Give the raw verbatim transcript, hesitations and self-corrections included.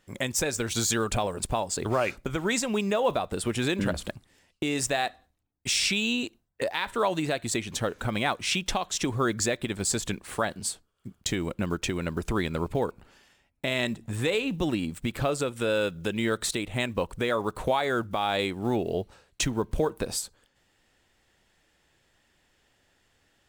and says there's a zero tolerance policy. Right. But the reason we know about this, which is interesting, mm. is that she, after all these accusations start coming out, she talks to her executive assistant friends, to number two and number three in the report. And they believe, because of the, the New York State handbook, they are required by rule to report this.